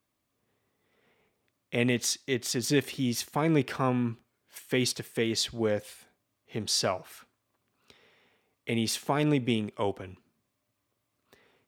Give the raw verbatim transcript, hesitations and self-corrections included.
And it's it's as if he's finally come face to face with himself. And he's finally being open.